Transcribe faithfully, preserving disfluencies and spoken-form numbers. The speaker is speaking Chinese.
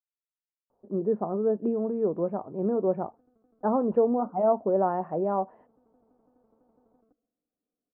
你对房子的利用率有多少？也没有多少。然后你周末还要回来，还要